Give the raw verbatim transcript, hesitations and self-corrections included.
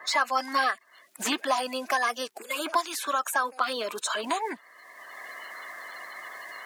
सुरक्षा वनमा जिप लाइनिङका लागि कुनै पनि सुरक्षा उपायहरू छैनन्।